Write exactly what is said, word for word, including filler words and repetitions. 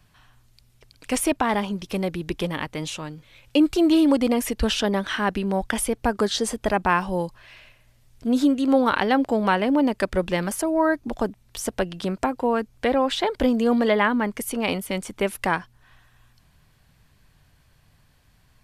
Kasi parang hindi ka nabibigyan ng atensyon. Intindihin mo din ang sitwasyon ng hubby mo kasi pagod siya sa trabaho. Ni hindi mo nga alam kung malay mo nagka-problema sa work bukod sa pagiging pagod. Pero syempre hindi mo malalaman kasi nga insensitive ka.